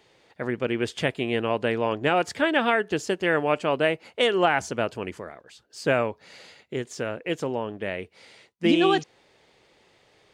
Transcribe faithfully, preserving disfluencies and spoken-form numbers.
everybody was checking in all day long. Now, it's kind of hard to sit there and watch all day. It lasts about twenty-four hours. So it's, uh, it's a long day. The, you know what?